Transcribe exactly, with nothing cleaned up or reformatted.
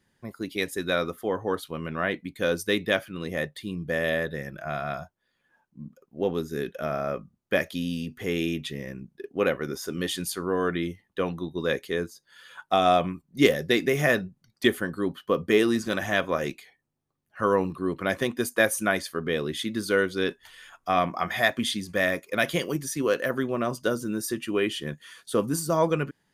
technically can't say that of the Four Horsewomen, right? Because they definitely had Team Bad and uh, what was it? Uh, Becky, Paige, and whatever, the submission sorority. Don't Google that, kids. Um, yeah, they, they had different groups, but Bayley's going to have like her own group. And I think this that's nice for Bayley. She deserves it. Um, I'm happy she's back, and I can't wait to see what everyone else does in this situation. So if this is all going to be